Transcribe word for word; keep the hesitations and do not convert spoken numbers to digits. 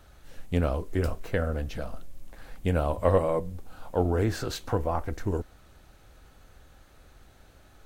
You know, you know, Karen and John. You know, or a, a racist provocateur.